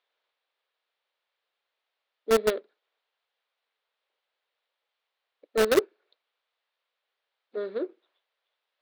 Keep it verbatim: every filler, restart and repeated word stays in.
Ujú, ujú, ujú.